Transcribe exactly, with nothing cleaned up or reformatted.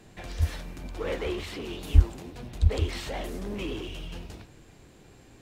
Where they see you, they send me.